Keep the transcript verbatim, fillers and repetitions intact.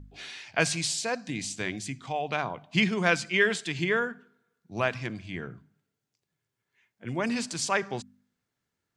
As he said these things, he called out, "He who has ears to hear, let him hear." And when his disciples